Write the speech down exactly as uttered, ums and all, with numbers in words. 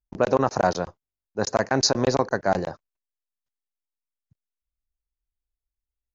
Completa una frase, destacant-se més el que calla.